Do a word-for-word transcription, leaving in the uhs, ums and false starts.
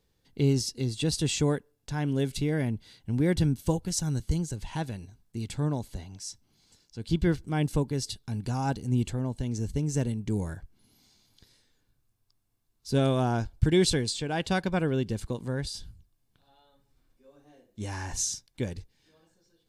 is is just a short time lived here, and, and we are to focus on the things of heaven, the eternal things. So keep your mind focused on God and the eternal things, the things that endure. So, uh, producers, should I talk about a really difficult verse? Um, go ahead. Yes, good.